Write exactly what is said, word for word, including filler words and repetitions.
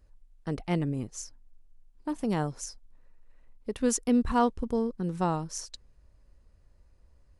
and enemies. Nothing else. It was impalpable and vast.